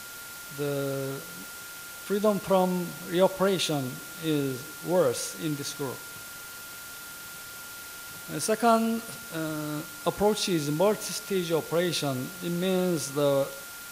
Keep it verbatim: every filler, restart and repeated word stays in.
the freedom from reoperation is worse in this group. The second uh, approach is multi-stage operation. It means the